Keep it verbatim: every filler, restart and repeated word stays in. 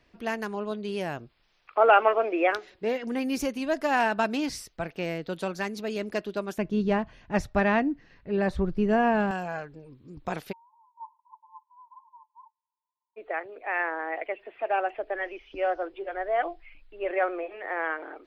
Plana, molt bon dia. Hola, molt bon dia. Bé, una iniciativa que va més, perquè tots els anys veiem que tothom està aquí ja esperant la sortida per fer. I tant, eh, aquesta serà la setena edició del Girona deu i realment eh,